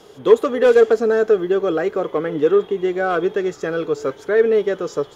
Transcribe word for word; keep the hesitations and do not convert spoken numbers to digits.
दोस्तों वीडियो अगर पसंद आया तो वीडियो को लाइक और कमेंट जरूर कीजिएगा। अभी तक इस चैनल को सब्सक्राइब नहीं किया तो सब्सक्राइब